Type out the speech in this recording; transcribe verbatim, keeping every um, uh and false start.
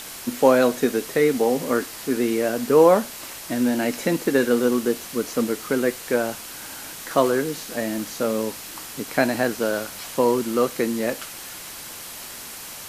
foil to the table or to the uh, door, and then I tinted it a little bit with some acrylic uh, colors, and so it kind of has a faux look, and yet